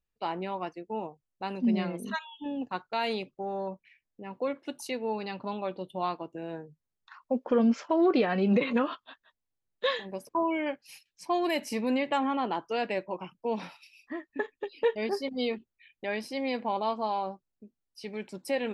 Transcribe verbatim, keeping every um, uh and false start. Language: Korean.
아니어가지고 나는 그냥 네. 산 가까이 있고 그냥 골프 치고 그냥 그런 걸 더 좋아하거든. 어, 그럼 서울이 아닌데요? 그러니까 서울, 서울에 집은 일단 하나 놔둬야 될 것 같고, 열심히, 열심히 벌어서 집을 두 채를